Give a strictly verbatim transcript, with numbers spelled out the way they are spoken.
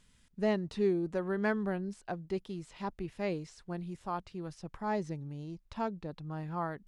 Then, too, the remembrance of Dickie's happy face when he thought he was surprising me tugged at my heart.